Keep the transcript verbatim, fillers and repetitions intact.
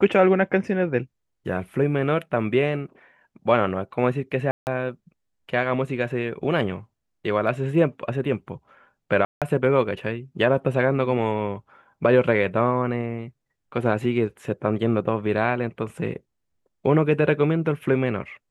escuchado algunas canciones de él. Ya, Floyd Menor también, bueno, no es como decir que sea que haga música hace un año, igual hace tiempo, hace tiempo, pero ahora se pegó, ¿cachai? Y ahora está sacando como varios reggaetones, cosas así que se están yendo todos virales, entonces, uno que te recomiendo el Floyd Menor.